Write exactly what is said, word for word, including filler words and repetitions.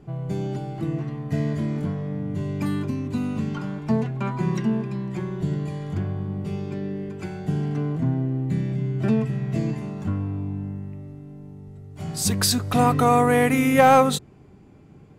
Six o'clock already, I was